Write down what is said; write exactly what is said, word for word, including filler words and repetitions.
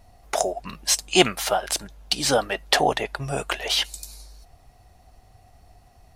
Proben ist ebenfalls mit dieser Methodik möglich.